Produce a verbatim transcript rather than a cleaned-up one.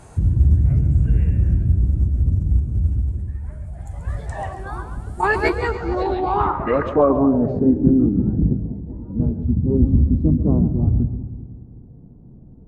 That's why when they say, dude, not too close, because sometimes rocket